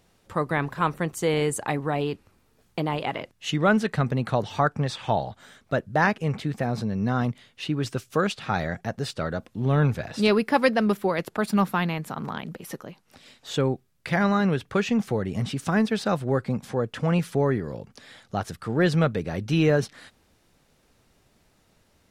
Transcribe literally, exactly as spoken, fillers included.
program conferences, I write, and I edit. She runs a company called Harkness Hall, but back in two thousand nine, she was the first hire at the startup LearnVest. Yeah, we covered them before. It's personal finance online, basically. So Caroline was pushing forty, and she finds herself working for a twenty-four-year-old. Lots of charisma, big ideas.